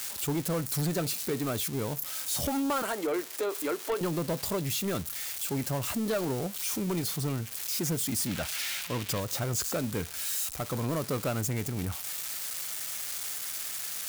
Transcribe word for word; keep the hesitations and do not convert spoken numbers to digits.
종이타월 두세 장씩 빼지 마시고요. 손만 한 열 번 정도 더 털어주시면 종이타월 한 장으로 충분히 손을 씻을 수 있습니다. 오늘부터 작은 습관들 바꿔보는 건 어떨까 하는 생각이 드는군요.